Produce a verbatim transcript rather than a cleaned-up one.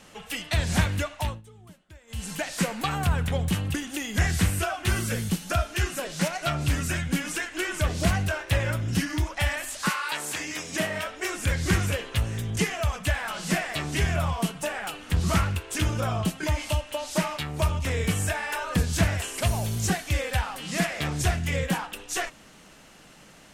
And have you all doing things that your mind won't believe. It's the music, the music, what? The music, music, music, what? The M U S I C, yeah, music, music. Get on down, yeah, get on down. Rock to the beat, funky sound and jazz. Come on, check it out, yeah, check it out, check.